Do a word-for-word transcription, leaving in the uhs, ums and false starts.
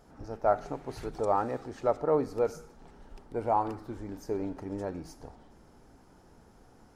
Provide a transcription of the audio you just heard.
za takšno posvetovanje prišla prav iz vrst državnih tožilcev in kriminalistov.